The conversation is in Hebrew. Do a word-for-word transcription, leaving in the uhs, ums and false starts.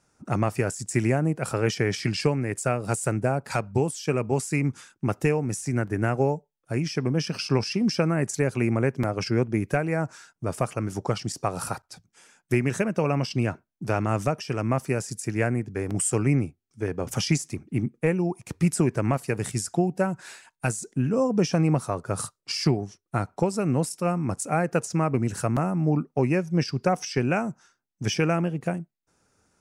המאפיה הסיציליאנית, אחרי ששלשום נעצר הסנדק, הבוס של הבוסים, מתאו מסינה דנארו, האיש שבמשך שלושים שנה הצליח להימלט מהרשויות באיטליה, והפך למבוקש מספר אחת. ועם מלחמת העולם השנייה, והמאבק של המאפיה הסיציליאנית במוסוליני ובפשיסטים, אם אלו הקפיצו את המאפיה וחיזקו אותה, אז לא הרבה שנים אחר כך, שוב, הקוזה נוסטרה מצאה את עצמה במלחמה מול אויב משותף שלה ושל האמריקאים.